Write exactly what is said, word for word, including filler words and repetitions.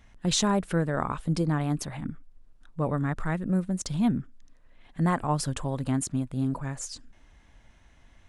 I shied further off and did not answer him. What were my private movements to him? And that also told against me at the inquest.